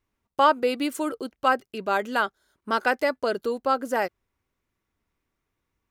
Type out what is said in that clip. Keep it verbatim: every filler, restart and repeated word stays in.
हप्पा baby food उत्पाद इबाडला, म्हाका तें परतुवपाक जाय.